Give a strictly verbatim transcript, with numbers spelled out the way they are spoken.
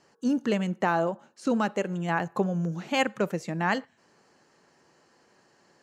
implementado su maternidad como mujer profesional,